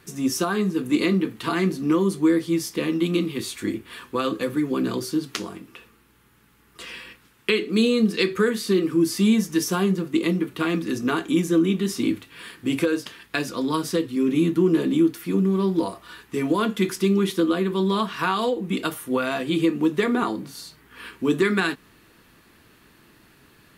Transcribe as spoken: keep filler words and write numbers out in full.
The signs of the end of times knows where he's standing in history, while everyone else is blind. It means a person who sees the signs of the end of times is not easily deceived, because as Allah said, يُرِيدُونَ لِيُطْفِئُوا نُورَ اللَّهِ, they want to extinguish the light of Allah. How? بِأَفْوَاهِهِمْ, with their mouths, with their mouths.